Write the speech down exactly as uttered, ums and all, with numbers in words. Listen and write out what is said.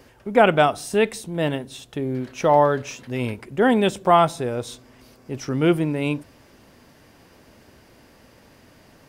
We've got about six minutes to charge the ink. During this process, it's removing the ink